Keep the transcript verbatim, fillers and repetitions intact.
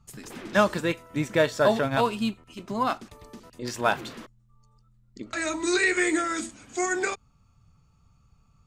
No, because they these guys start oh, showing up. Oh, he he blew up. He just left. I am leaving Earth for no.